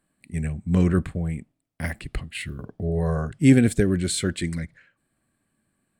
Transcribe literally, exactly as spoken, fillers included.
you know, motor point acupuncture, or even if they were just searching like